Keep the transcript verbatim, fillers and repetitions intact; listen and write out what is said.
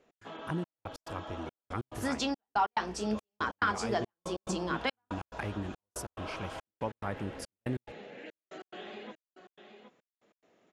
资金到亮晶晶啊，大只的亮晶晶啊，对。